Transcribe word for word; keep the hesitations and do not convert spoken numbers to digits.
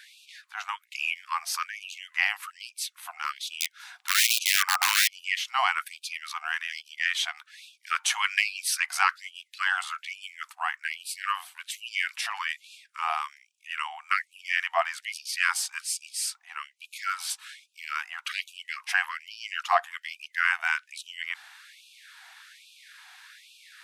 There's no game on Sunday. You can game for meets from now. No N F L team is under any obligation uh, to announce exactly what players are doing with right now. You know, it's really and truly, um, you know, not anybody's business. Yes, it's, it's you know, because you know, you're talking about Trayvon Mean, you're talking about a guy that is doing it.